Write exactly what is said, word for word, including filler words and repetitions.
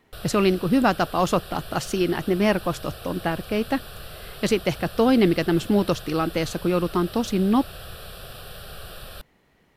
Ja se oli niin kuin hyvä tapa osoittaa taas siinä, että ne verkostot on tärkeitä. Ja sitten ehkä toinen, mikä tämmöisessä muutostilanteessa, kun joudutaan tosi nopeasti